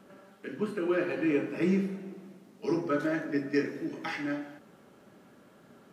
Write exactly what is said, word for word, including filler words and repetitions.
المستوى هذايا ضعيف وربما نداركوه احنا